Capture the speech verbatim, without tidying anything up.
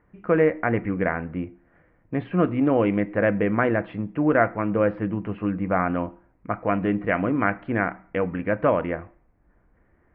piccole alle più grandi. Nessuno di noi metterebbe mai la cintura quando è seduto sul divano, ma quando entriamo in macchina è obbligatoria.